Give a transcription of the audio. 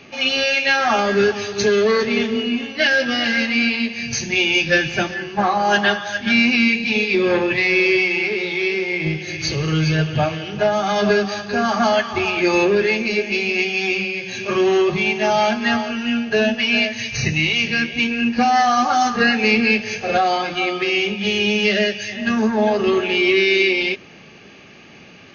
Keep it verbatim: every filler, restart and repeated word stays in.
നീനാവ് ചൊരിഞ്ഞവനെ സ്നേഹ സമ്മാനം ഏകിയോരേ സ്വർഗ പന്താവ് കാട്ടിയോരേ റൂഹിനാനന്ദമേ സ്നേഹത്തിൻ കാതലേ റാഹിമേകിയ നൂറുളിയേ